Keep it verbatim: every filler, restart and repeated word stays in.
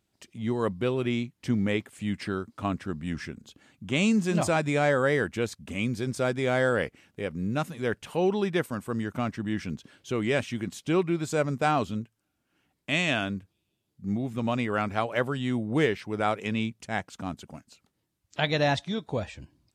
your ability to make future contributions. Gains inside no. the I R A are just gains inside the I R A. They have nothing. They're totally different from your contributions. So, yes, you can still do the seven thousand dollars and move the money around however you wish without any tax consequence. I got to ask you a question.